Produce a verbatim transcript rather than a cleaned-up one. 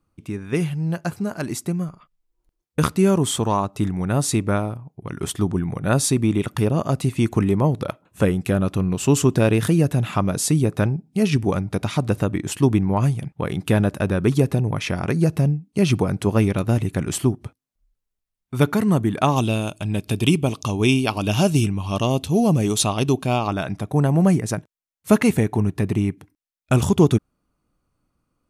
الذهن أثناء الاستماع. اختيار السرعة المناسبة والأسلوب المناسب للقراءة في كل موضع، فإن كانت النصوص تاريخية حماسية يجب أن تتحدث بأسلوب معين، وإن كانت أدبية وشعرية يجب أن تغير ذلك الأسلوب. ذكرنا بالأعلى أن التدريب القوي على هذه المهارات هو ما يساعدك على أن تكون مميزا، فكيف يكون التدريب؟ الخطوة